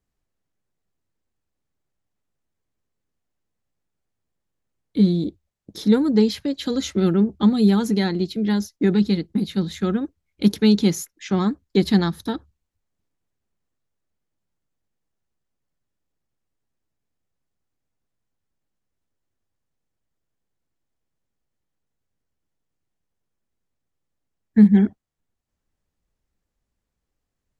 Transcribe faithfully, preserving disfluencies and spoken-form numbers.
E, Kilomu değişmeye çalışmıyorum ama yaz geldiği için biraz göbek eritmeye çalışıyorum. Ekmeği kestim şu an geçen hafta. Hı hı.